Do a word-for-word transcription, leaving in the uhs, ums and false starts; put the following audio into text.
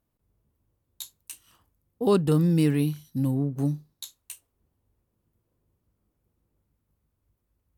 Ọdọ mmiri n'ugwu.